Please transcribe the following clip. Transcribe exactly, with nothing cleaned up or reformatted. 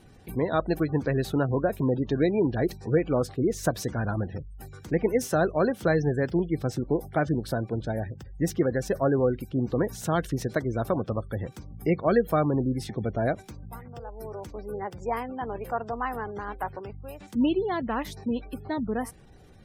में आपने कुछ दिन पहले सुना होगा कि मेडिटेरेनियन डाइट वेट लॉस के लिए सबसे कारआमद है, लेकिन इस साल ऑलिव फ्लाइज ने जैतून की फसल को काफी नुकसान पहुंचाया है, जिसकी वजह से ऑलिव ऑयल की कीमतों में साठ फीसद तक इजाफा मुतवक्का है। एक ऑलिव फार्मर ने बीबीसी को बताया, मेरी याददाश्त में इतना बुरा